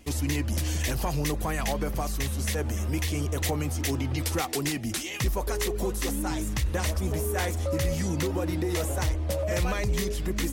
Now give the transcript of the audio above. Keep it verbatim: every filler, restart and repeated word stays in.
Sunyebi, and Fahuno Kwaya Obefa Sunsu Sebi, making a community or the deep crap on Yebi. If I catch your coat your size, that's true besides, if you nobody there your side. And mind you to be